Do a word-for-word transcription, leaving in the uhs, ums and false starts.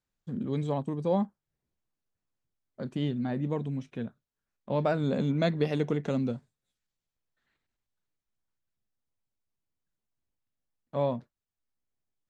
الويندوز على طول بتقع. تقيل، ما هي دي برضو مشكلة. هو بقى ال- الماك بيحل كل الكلام ده. اه